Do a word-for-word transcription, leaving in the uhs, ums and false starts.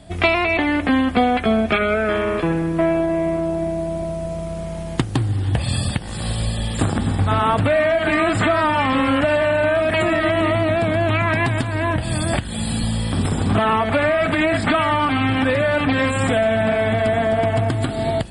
My baby's gone.